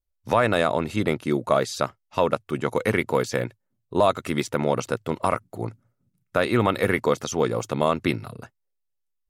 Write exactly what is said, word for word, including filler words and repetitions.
Vainaja on hiidenkiukaissa haudattu joko erikoiseen, laakakivistä muodostettuun arkkuun tai ilman erikoista suojausta maan pinnalle.